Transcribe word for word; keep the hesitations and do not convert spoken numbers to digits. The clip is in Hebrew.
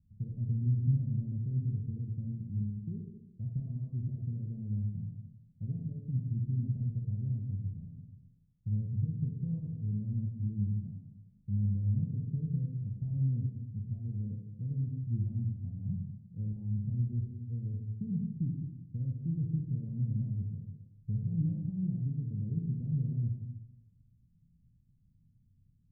אדוני שמואל, אני לא מכיר את זה וכולי, לפעמים יימחקו, ועכשיו אמרתי שי שלא הגענו לא יצא. אז איך בעצם מחליטים מתי שאתה תעלייה, מתי שאתה תעלייה? אז אני חושב שפה זה מאוד מאוד כלי מוצלח. זאת אומרת, בעולמות של פריטות פתרנו, נקרא לזה, לא באמת סביבה מתחרה, אלא נקרא לזה סוג שוק, זה סוג השוק של עולמות המרקטפלייס. ולכן לא יכולנו להגיד בוודאות שגם בעולם